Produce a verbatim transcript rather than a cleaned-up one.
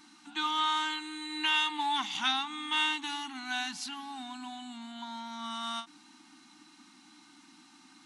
أن محمد رسول